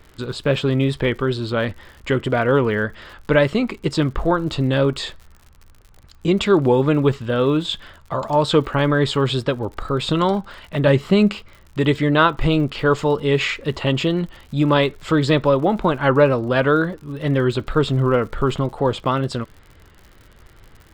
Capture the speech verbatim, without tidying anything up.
especially newspapers, as I joked about earlier. But I think it's important to note, interwoven with those are also primary sources that were personal, and I think that if you're not paying careful-ish attention, you might, for example, at one point I read a letter, and there was a person who wrote a personal correspondence, and